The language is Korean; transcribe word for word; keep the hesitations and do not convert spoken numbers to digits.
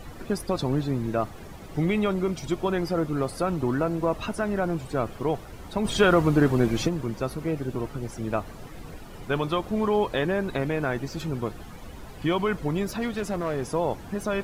캐스터 정의진입니다. 국민연금 주주권 행사를 둘러싼 논란과 파장이라는 주제 앞으로 청취자 여러분들이 보내주신 문자 소개해드리도록 하겠습니다. 네, 먼저 콩으로 엔엔엠엔 아이디 쓰시는 분. 기업을 본인 사유재산화해서 회사의